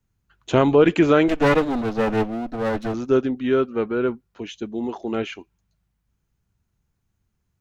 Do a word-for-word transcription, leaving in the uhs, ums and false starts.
چند باری که زنگ درمون رو زده بود و اجازه دادیم بیاد و بره پشت بوم خونه‌شون.